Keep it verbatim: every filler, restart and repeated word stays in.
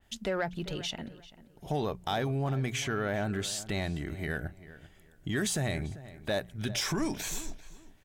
their reputation. Hold up, I want to make sure I understand you here. You're saying that the truth